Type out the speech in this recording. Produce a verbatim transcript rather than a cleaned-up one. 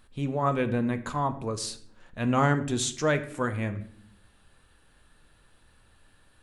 He wanted an accomplice, an arm to strike for him.